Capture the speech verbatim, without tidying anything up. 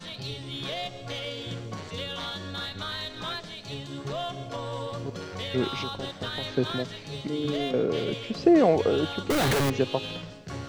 Je, je comprends parfaitement. Mais euh, tu sais, on, euh, tu peux organiser par